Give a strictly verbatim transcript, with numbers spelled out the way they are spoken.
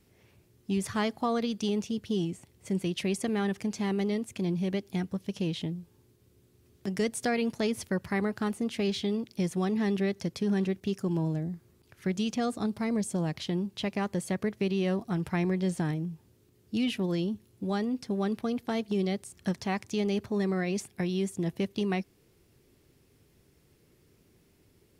Use high-quality D N T Ps since a trace amount of contaminants can inhibit amplification. A good starting place for primer concentration is one hundred to two hundred picomolar. For details on primer selection, check out the separate video on primer design. Usually, one to one point five units of Taq D N A polymerase are used in a fifty micron